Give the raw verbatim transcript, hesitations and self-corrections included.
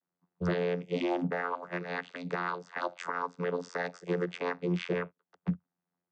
Then Ian Bell and Ashley Giles helped Trials Middlesex in the championship.